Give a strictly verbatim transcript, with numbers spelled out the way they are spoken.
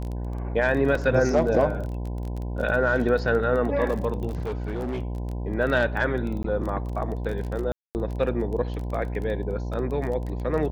يعني مثلًا بالضبط آه. أنا عندي مثلًا أنا مطالب برضه في في يومي إن أنا أتعامل مع قطاع مختلف، أنا نفترض ما باروحش القطاع الكباري ده، بس عندهم عُطل، فأنا